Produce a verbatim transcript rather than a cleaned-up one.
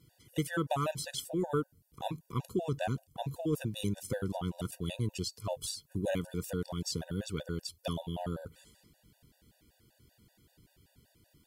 if you're a bad six foot four, I'm, I'm cool with that. I'm cool with him being the third line left wing. It just helps whoever the third line center is, whether it's Bellemare or